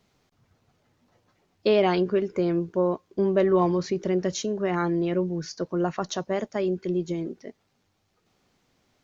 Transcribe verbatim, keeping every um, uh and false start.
Era in quel tempo un bell'uomo sui trentacinque anni, robusto, con la faccia aperta e intelligente.